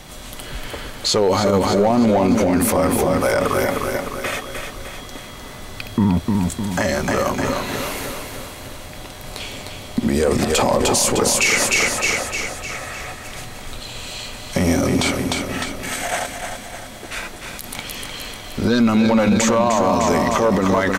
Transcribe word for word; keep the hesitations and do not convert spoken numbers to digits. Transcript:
So I have one one point five volt battery, and um, we have the toggle switch, and then I'm going to draw the carbon micro